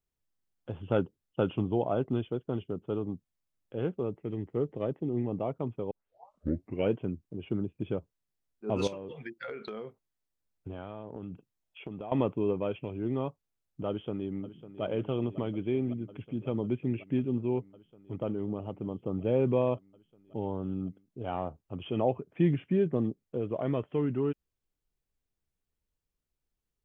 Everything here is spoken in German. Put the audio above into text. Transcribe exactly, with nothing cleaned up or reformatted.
Es ist halt, ist halt schon so alt, ne? Ich weiß gar nicht mehr, zweitausendelf oder zweitausendzwölf, dreizehn, irgendwann da kam es heraus. dreizehn, bin ich mir nicht sicher. Ja, das ist schon Aber ordentlich alt, ja. ja, und schon damals, so, da war ich noch jünger. Da habe ich dann eben bei Älteren das mal gesehen, wie die das gespielt haben, ein bisschen gespielt und so. Und dann irgendwann hatte man es dann selber. Und ja, habe ich dann auch viel gespielt, dann äh, so einmal Story durch.